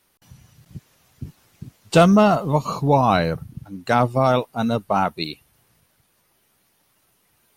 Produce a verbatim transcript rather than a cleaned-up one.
Dyma fy chwaer yn gafael yn y babi.